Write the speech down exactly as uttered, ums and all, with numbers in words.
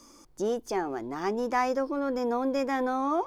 じいちゃんは何台所で飲んでたの？